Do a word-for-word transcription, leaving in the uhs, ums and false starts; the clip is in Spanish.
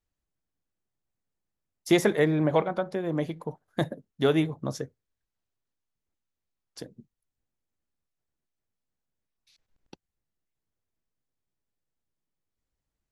Sí, es el, el mejor cantante de México. Yo digo, no sé. Sí.